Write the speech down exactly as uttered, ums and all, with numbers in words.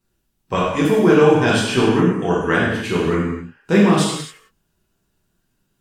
But if a widow has children or grandchildren, they must